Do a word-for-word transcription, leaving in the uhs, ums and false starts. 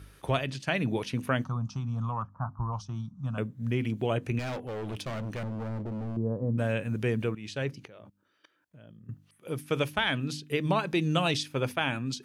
quite entertaining watching Franco Nchini and Loris Capirossi, you know, nearly wiping out all the time going around in the uh, in the in the B M W safety car. Um, for the fans, it might have been nice for the fans